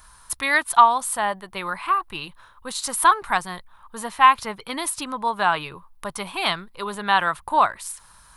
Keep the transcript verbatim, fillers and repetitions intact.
Spirits all said that they were happy, which to some present was a fact of inestimable value, but to him it was a matter of course.